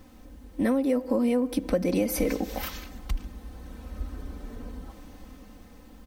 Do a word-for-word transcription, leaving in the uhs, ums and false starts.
Não lhe ocorreu que poderia ser oco.